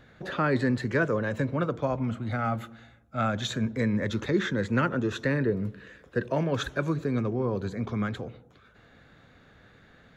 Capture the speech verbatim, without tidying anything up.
ties in together. And I think one of the problems we have uh, just in, in education is not understanding that almost everything in the world is incremental.